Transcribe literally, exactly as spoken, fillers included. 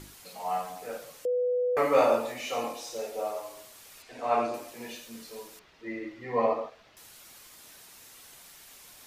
Yeah. I remember Duchamp said um, an art isn't finished until the viewer